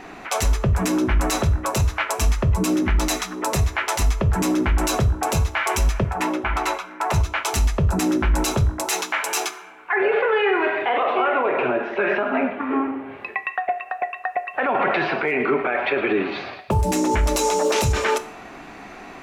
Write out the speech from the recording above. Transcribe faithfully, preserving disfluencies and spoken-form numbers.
Activities.